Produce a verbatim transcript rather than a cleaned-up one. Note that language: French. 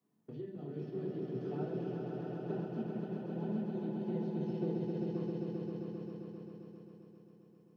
Vient dans le choix des vitrages, particulièrement pour les pièces chaudes.